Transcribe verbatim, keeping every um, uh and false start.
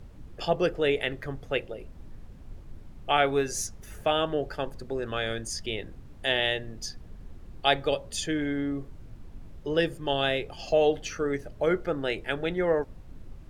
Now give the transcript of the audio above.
publicly and completely. I was far more comfortable in my own skin, and I got to live my whole truth openly. And when you're